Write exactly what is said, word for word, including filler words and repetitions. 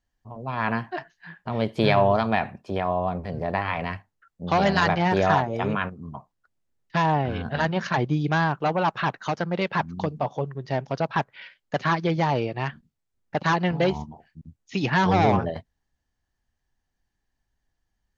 เพราะว่านะต้องไปเอเจียวต้องแบอบเจียวมันถึงจะได้นะเพราะเห็นนะไอ้ร้านแบบเจียวเนี้ยขายน้ำมันออกใช่อ่ร้านเนี้ยาขายดีมากแล้วเวลาผัดเขาจะไม่ได้ผัดอืคนต่อคมนคุณแชมป์เขาจะผัดกระทะใหญ่ๆอะนะกระทะหนึ่อ๋องได้สี่ห้าห่อ วุ่นๆเลย